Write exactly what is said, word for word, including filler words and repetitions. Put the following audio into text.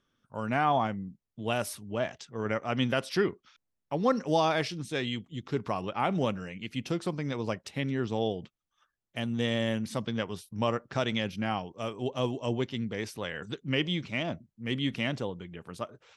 or now I'm less wet or whatever. I mean, that's true. I wonder, well, I shouldn't say you, you could probably, I'm wondering if you took something that was like ten years old and then something that was cutting edge now, a, a, a wicking base layer, maybe you can, maybe you can tell a big difference.